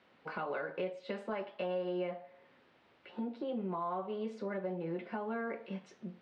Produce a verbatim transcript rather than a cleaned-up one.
color. It's just like a pinky mauve-y sort of a nude color. It's